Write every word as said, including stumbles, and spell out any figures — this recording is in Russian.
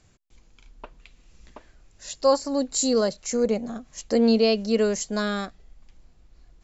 что случилось чурина что не реагируешь на